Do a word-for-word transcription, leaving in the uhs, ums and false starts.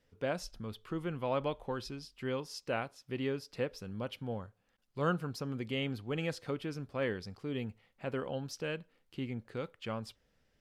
The best, most proven volleyball courses, drills, stats, videos, tips, and much more. Learn from some of the game's winningest coaches and players, including Heather Olmstead, Keegan Cook, John Sp-